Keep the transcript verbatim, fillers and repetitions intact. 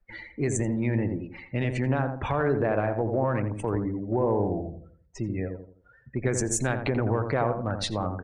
is in unity. And if you're not part of that, I have a warning for you. Woe to you. Because it's not going to work out much longer.